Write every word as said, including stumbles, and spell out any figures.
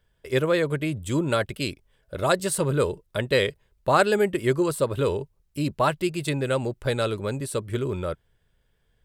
ఇరవై ఒకటి జూన్ నాటికి రాజ్యసభలో అంటే పార్లమెంటు ఎగువ సభలో ఈ పార్టీకి చెందిన ముప్పై నాలుగు మంది సభ్యులు ఉన్నారు.